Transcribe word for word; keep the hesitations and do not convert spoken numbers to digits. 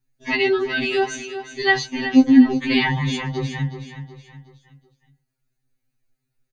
Haren ondorioz, lasterketa nuklearra sortu zen.